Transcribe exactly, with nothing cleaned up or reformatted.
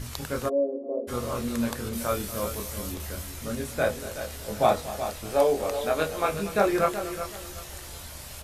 Pokazało bardzo odmienkę Rymkali cała podstawnika. No niestety, o patrz, zauważ, nawet Magical gra